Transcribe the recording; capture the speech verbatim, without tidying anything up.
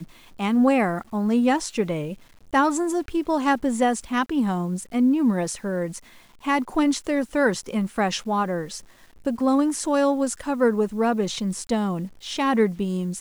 and where, only yesterday, thousands of people had possessed happy homes and numerous herds had quenched their thirst in fresh waters. The glowing soil was covered with rubbish and stone, shattered beams,